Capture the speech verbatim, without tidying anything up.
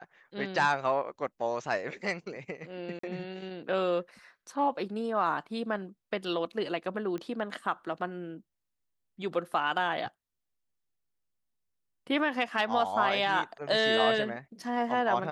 อืมไปจ้างเขากดโปรใส่แม่งเลย อืมเออชอบไอ้นี่ว่ะที่มันเป็นรถหรืออะไรก็ไม่รู้ที่มันขับแล้วมันอยู่บนฟ้าได้อะที่มันคล้ายๆอ๋อมอไซค์อ่ะไอ้ที่มันเออมีสี่ล้อใช่ไหมใช่อ๋อใช่แต่มันอ๋อถ้า